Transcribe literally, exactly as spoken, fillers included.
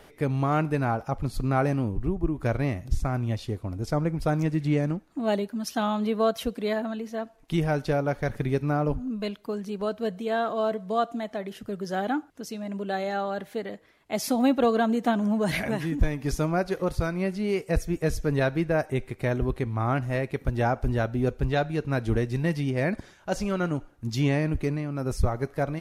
ਇੱਕ ਮਾਣ ਦੇ ਨਾਲ ਆਪਣੇ ਸੁਣਨ ਵਾਲਿਆਂ ਨੂੰ ਰੂਬਰੂ ਕਰ ਰਹੇ ਹਾਂ ਸਾਨੀਆ ਸ਼ੇਖ ਹੋਣਾ। अस्सलाम वालेकुम सानिया जी, जी आनू। वालेकुम अस्सलाम जी, बहुत शुक्रिया मली साहब। ਕੀ ਹਾਲ ਚਾਲ ਆ? ਖੈਰ ਖਰੀਅਤ ਨਾਲ ਹੋ? ਬਿਲਕੁਲ ਜੀ, ਬਹੁਤ ਵਧੀਆ ਔਰ ਬਹੁਤ ਮੈਂ ਤੁਹਾਡੀ ਸ਼ੁਕਰਗੁਜ਼ਾਰ ਹਾਂ, ਤੁਸੀਂ ਮੈਨੂੰ ਬੁਲਾਇਆ ਔਰ ਫਿਰ ਇਸ ਸੌਵੇਂ ਪ੍ਰੋਗਰਾਮ ਦੀ ਤੁਹਾਨੂੰ ਮੁਬਾਰਕ ਜੀ। Thank you so much. ਔਰ ਸਾਨੀਆ ਜੀ, ਐਸ ਬੀ ਐਸ ਪੰਜਾਬੀ ਦਾ ਇੱਕ ਕਹਿ ਲਵੋ ਕਿ ਮਾਣ ਹੈ ਕਿ ਪੰਜਾਬ ਪੰਜਾਬੀ ਔਰ ਪੰਜਾਬੀਅਤ ਨਾਲ ਜੁੜੇ ਜਿੰਨੇ ਜੀ ਹਨ ਅਸੀਂ ਉਹਨਾਂ ਨੂੰ ਜੀ ਆਇਆਂ ਨੂੰ ਕਹਿੰਦੇ, ਉਹਨਾਂ ਦਾ ਸਵਾਗਤ ਕਰਨੇ।